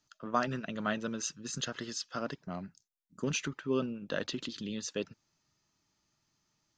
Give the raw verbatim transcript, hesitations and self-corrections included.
war ihnen ein gemeinsames wissenschaftliches Paradigma, Grundstrukturen der alltäglichen Lebenswelt.